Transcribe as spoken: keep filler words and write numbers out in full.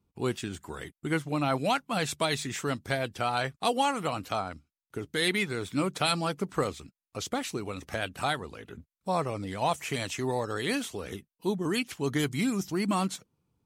which is great, because when I want my spicy shrimp pad thai, I want it on time. Because, baby, there's no time like the present, especially when it's pad thai related. But on the off chance your order is late, Uber Eats will give you three months